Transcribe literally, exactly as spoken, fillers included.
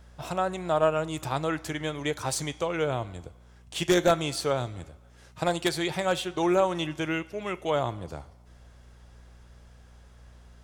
하나님 나라라는 이 단어를 들으면 우리의 가슴이 떨려야 합니다. 기대감이 있어야 합니다. 하나님께서 행하실 놀라운 일들을 꿈을 꿔야 합니다.